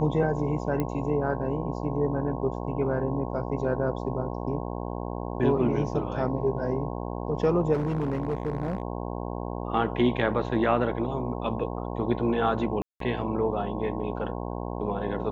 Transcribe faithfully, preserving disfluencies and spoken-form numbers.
मुझे आज यही सारी चीज़ें याद आई, इसीलिए मैंने दोस्ती के बारे में काफ़ी ज़्यादा आपसे बात की। तो बिल्कुल यही बिल्कुल सब था भाई। मेरे भाई। तो चलो जल्दी मिलेंगे फिर हैं। हाँ ठीक है, बस याद रखना अब, क्योंकि तुमने आज ही बोला कि हम लोग आएंगे मिलकर तुम्हारे घर, तो